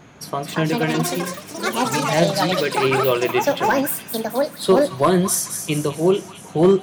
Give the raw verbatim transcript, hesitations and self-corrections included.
Functional dependency, we have G but A is already determined. So once in the whole whole in the whole whole